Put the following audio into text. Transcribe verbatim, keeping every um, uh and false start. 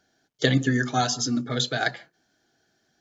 getting through your classes in the post-bac.